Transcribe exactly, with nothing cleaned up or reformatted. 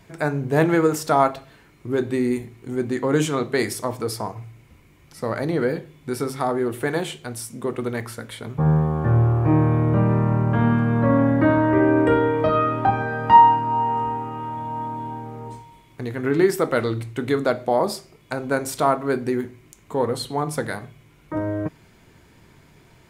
and then we will start with the with the original pace of the song. So anyway, this is how we will finish and go to the next section. And you can release the pedal to give that pause and then start with the chorus once again.